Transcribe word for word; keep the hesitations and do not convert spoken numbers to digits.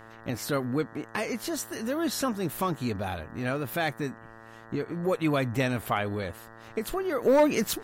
and start whipping. It's just, there is something funky about it, you know, the fact that you know, what you identify with. It's when you're, or, it's